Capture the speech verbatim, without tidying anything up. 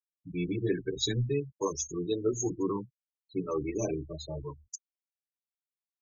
Vivir el presente construyendo el futuro sin olvidar el pasado.